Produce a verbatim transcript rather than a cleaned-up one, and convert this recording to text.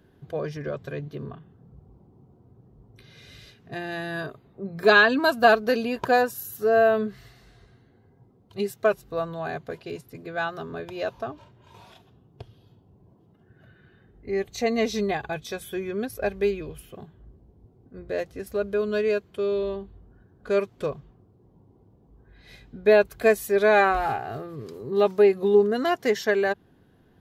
požiūrio atradimą. Galimas dar dalykas, jis pats planuoja pakeisti gyvenamą vietą. Ir čia nežinia, ar čia su jumis, ar be jūsų. Bet jis labiau norėtų kartu. Bet kas yra labai glumina, tai šalia